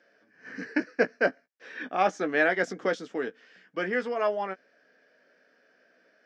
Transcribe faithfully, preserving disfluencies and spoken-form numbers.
Awesome, man. I got some questions for you. But here's what I want to